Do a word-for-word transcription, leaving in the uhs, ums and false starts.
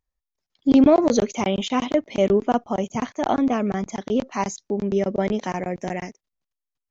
لیما بزرگترین شهر پرو و پایتخت آن در منطقه پست بوم بیابانی قرار دارد.